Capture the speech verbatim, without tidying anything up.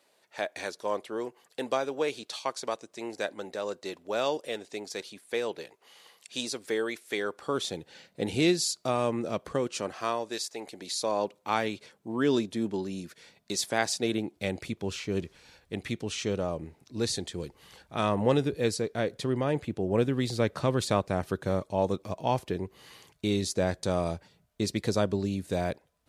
ha- has gone through. And by the way, he talks about the things that Mandela did well and the things that he failed in. He's a very fair person, and his um, approach on how this thing can be solved, I really do believe is fascinating, and people should and people should um, listen to it. Um, one of the as I, I, to remind people, one of the reasons I cover South Africa all the uh, often is that uh, is because I believe that